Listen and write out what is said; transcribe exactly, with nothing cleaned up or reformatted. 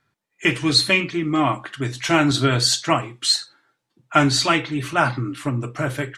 It was faintly marked with transverse stripes and slightly flattened from the prefect